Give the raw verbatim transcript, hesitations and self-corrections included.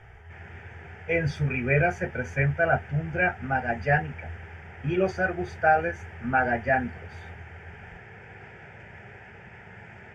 En su ribera se presenta la tundra magallánica y los arbustales magallánicos.